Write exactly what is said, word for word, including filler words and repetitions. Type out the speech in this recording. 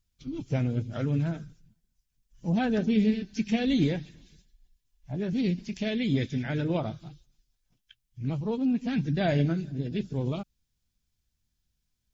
ما كانوا يفعلونها. وهذا فيه اتكالية، هذا فيه اتكالية على الورقة. المفروض أنك أنت دائما ذكر الله